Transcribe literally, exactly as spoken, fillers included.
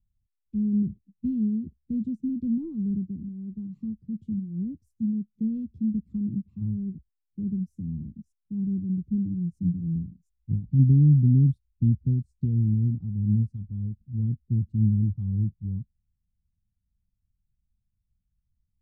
And B, they just need to know a little bit more about how coaching works and that they can become empowered for themselves rather than depending on somebody else. Yeah, and do you believe people still need awareness about what coaching and how it works?